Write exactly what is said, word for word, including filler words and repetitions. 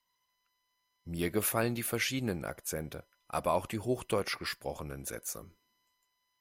Mir gefallen die verschiedenen Akzente, aber auch die hochdeutsch gesprochenen Sätze.